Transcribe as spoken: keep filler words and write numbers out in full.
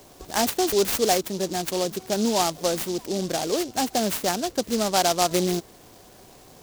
Astăzi, ursul aici în grădina zoologică nu a văzut umbra lui, asta înseamnă că primăvara va veni.